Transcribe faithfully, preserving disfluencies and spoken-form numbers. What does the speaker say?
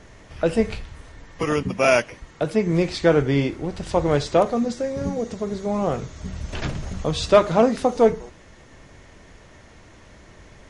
I think... Put her in the back. I think Nick's gotta be... What the fuck, am I stuck on this thing now? What the fuck is going on? I'm stuck. How the fuck do I...